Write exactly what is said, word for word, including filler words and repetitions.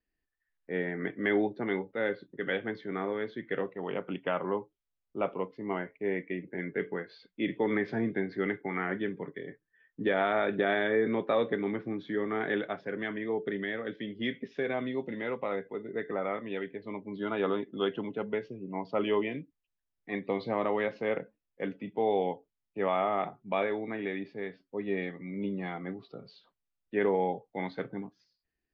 Eh, me, me gusta, me gusta eso, que me hayas mencionado eso y creo que voy a aplicarlo la próxima vez que, que intente pues ir con esas intenciones con alguien porque ya, ya he notado que no me funciona el hacerme amigo primero, el fingir que ser amigo primero para después de declararme, ya vi que eso no funciona, ya lo, he- lo he hecho muchas veces y no salió bien. Entonces ahora voy a ser el tipo que va, va de una y le dices, oye, niña, me gustas, quiero conocerte más.